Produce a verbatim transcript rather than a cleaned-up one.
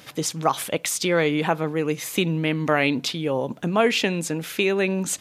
this rough exterior. You have a really thin membrane to your emotions and feelings.